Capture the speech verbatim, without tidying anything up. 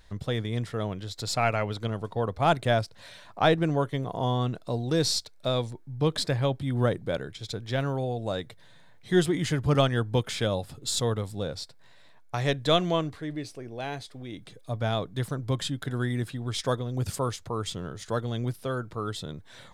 and play the intro and just decide I was going to record a podcast, I had been working on a list of books to help you write better. Just a general, like, here's what you should put on your bookshelf sort of list. I had done one previously last week about different books you could read if you were struggling with first person or struggling with third person,